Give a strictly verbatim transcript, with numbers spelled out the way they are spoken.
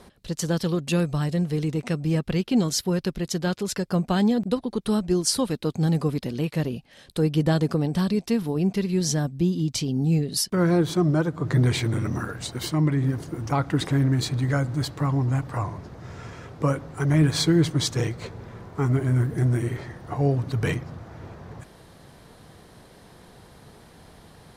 Председателот Џо Бајден вели дека би ја прекинал својата председателска кампања доколку тоа бил советот на неговите лекари. Тој ги даде коментарите во интервју за B E T News. There had some medical condition that emerged. If somebody, if the doctors came to me and said, you got this problem, that problem. But I made a serious mistake in the, in the, in the whole debate.